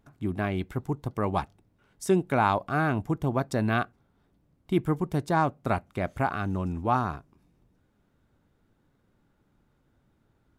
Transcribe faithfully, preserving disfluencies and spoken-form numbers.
อยู่ในพระพุทธประวัติซึ่งกล่าวอ้างพุทธวจนะที่พระพุทธเจ้าตรัสแก่พระอานนท์ว่า